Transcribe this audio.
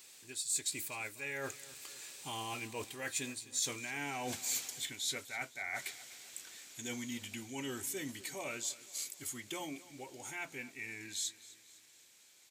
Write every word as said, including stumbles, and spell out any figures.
This is sixty-five there um, in both directions. So now I'm just going to set that back. And then we need to do one other thing, because if we don't, what will happen is